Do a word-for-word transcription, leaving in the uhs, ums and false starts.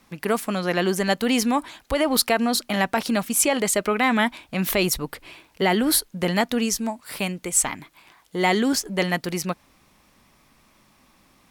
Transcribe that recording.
Micrófonos de la Luz del Naturismo, puede buscarnos en la página oficial de este programa en Facebook, La Luz del Naturismo Gente Sana. La Luz del Naturismo.